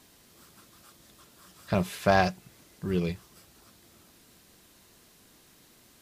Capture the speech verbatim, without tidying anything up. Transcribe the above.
Kind of fat, really.